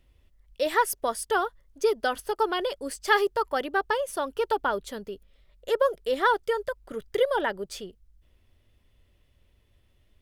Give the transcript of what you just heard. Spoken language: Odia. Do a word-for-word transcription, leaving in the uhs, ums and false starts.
ଏହା ସ୍ପଷ୍ଟ ଯେ ଦର୍ଶକମାନେ ଉତ୍ସାହିତ କରିବା ପାଇଁ ସଙ୍କେତ ପାଉଛନ୍ତି, ଏବଂ ଏହା ଅତ୍ୟନ୍ତ କୃତ୍ରିମ ଲାଗୁଛି